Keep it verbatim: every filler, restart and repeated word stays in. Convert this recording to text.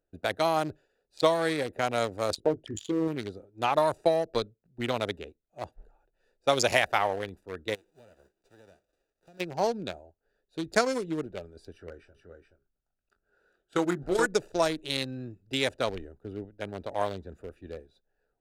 back on. Sorry, I kind of uh, spoke too soon. He goes, not our fault, but we don't have a gate. Oh, God. So that was a half hour waiting for a gate. Whatever. Forget that. Coming home, no. So tell me what you would have done in this situation. So we board the flight in D F W because we then went to Arlington for a few days.